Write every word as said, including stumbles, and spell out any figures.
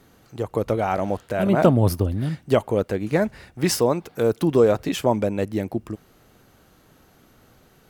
gyakorlatilag áramot termel. Mint a mozdony, nem? Gyakorlatilag igen. Viszont tud olyat is, van benne egy ilyen kuplung